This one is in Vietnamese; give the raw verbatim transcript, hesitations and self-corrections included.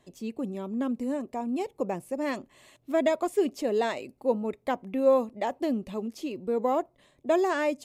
vị trí của nhóm năm thứ hạng cao nhất của bảng xếp hạng và đã có sự trở lại của một cặp duo đã từng thống trị Billboard, đó là ai